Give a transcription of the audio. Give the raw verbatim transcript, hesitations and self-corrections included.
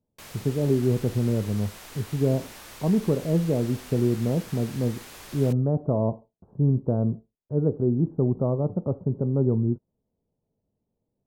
és ez elég óvatosan érdemes. És ugye, amikor ezzel viccelődnek, meg, meg ilyen meta szinten ezekre így visszautalgatnak, azt szerintem nagyon működik.